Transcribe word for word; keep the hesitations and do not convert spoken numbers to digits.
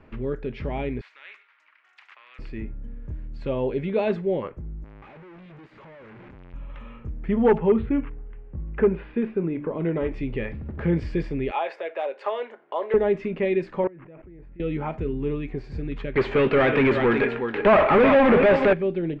worth a try in this night. Uh, let's see. So if you guys want, I believe this card, people will post it consistently for under nineteen K. Consistently. I've sniped out a ton. Under nineteen K, this card is definitely a steal. You have to literally consistently check this filter. I think it's worth it. But I'm going to go over the best snipe filter in the